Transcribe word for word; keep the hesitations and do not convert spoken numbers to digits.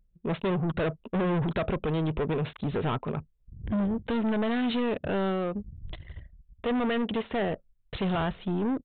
vlastně lhůta, lhůta pro plnění povinností ze zákona. Mm, to znamená, že uh, ten moment, kdy se přihlásím,